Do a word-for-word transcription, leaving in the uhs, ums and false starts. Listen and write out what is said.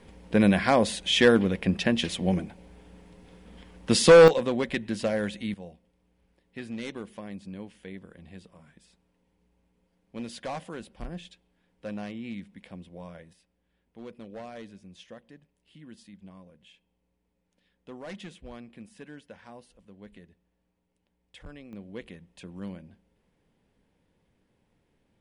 than in a house shared with a contentious woman. The soul of the wicked desires evil. His neighbor finds no favor in his eyes. When the scoffer is punished, the naive becomes wise. But when the wise is instructed, he receives knowledge. The righteous one considers the house of the wicked, turning the wicked to ruin.